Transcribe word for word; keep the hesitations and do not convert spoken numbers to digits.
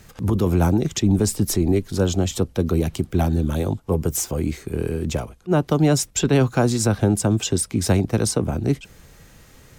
budowlanych czy inwestycyjnych, w zależności od tego, jakie plany mają wobec swoich y, działek. Natomiast przy tej okazji zachęcam wszystkich zainteresowanych,